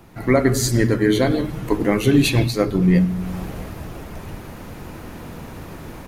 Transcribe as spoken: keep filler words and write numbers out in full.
Kulawiec z niedowierzaniem pogrążyli się w zadumie.